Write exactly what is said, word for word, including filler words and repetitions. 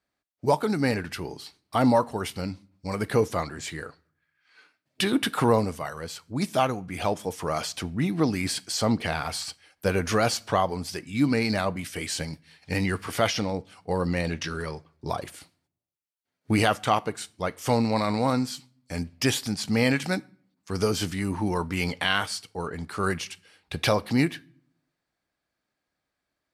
Welcome to Manager Tools. I'm Mark Horstman, one of the co-founders here. Due to coronavirus, we thought it would be helpful for us to re-release some casts that address problems that you may now be facing in your professional or managerial life. We have topics like phone one-on-ones and distance management for those of you who are being asked or encouraged to telecommute.